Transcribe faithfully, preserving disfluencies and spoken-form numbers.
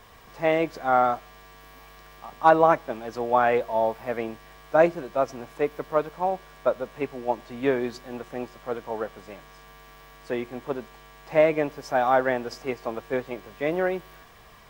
tags are, I like them as a way of having data that doesn't affect the protocol, but that people want to use in the things the protocol represents. So you can put a tag in to say, I ran this test on the thirteenth of January.